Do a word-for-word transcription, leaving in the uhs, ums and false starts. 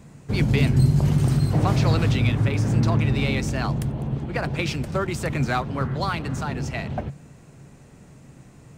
Where you been? Functional imaging interface isn't talking to the A S L. We got a patient thirty seconds out and we're blind inside his head.